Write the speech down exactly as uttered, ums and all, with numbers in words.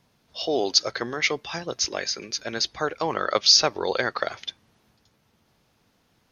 Holds a commercial pilot's license and is part owner of several aircraft.